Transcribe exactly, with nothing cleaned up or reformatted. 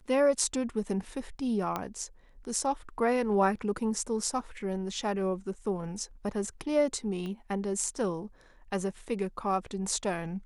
There it stood within fifty yards, the soft grey and white looking still softer in the shadow of the thorns, but as clear to me and as still as a figure carved in stone.